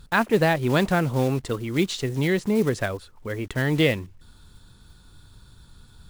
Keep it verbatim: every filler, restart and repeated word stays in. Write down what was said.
After that, he went on home till he reached his nearest neighbor's house, where he turned in.